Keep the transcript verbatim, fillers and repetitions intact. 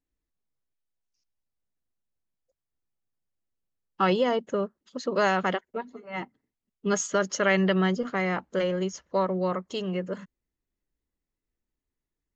Oh iya itu, aku suka kadang-kadang kayak nge-search random aja kayak playlist for working gitu.